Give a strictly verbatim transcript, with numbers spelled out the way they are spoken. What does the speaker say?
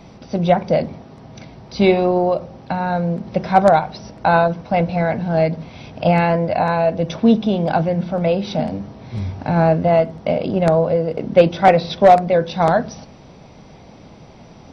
subjected to um, the cover-ups of Planned Parenthood and uh, the tweaking of information mm. uh, that, uh, you know, they try to scrub their charts.